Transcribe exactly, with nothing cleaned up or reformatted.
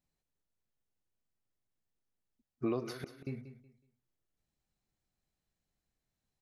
لطفي.